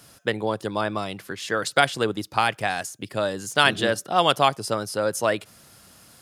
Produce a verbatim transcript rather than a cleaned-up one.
been going through my mind for sure, especially with these podcasts, because it's not mm-hmm. just, oh, I want to talk to so-and-so. It's like,